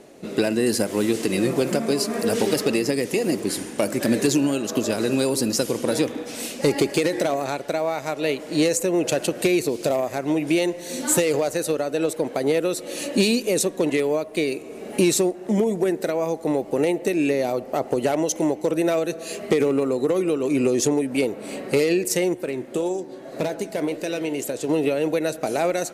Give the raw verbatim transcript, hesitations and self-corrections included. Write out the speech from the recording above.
Plan de desarrollo, teniendo en cuenta pues la poca experiencia que tiene, pues prácticamente es uno de los concejales nuevos en esta corporación. El que quiere trabajar, trabajar ley. Y este muchacho, ¿qué hizo? Trabajar muy bien, se dejó asesorar de los compañeros y eso conllevó a que hizo muy buen trabajo como ponente, le apoyamos como coordinadores, pero lo logró y lo, y lo hizo muy bien. Él se enfrentó prácticamente a la administración municipal en buenas palabras.